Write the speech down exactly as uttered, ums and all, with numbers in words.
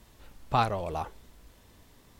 parola